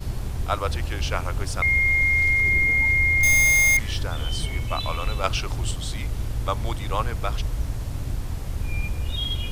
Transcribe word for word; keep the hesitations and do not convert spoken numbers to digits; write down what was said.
البته که شهرک‌های صنعتی بیشتر از سوی فعالان بخش خصوصی و مدیران بخش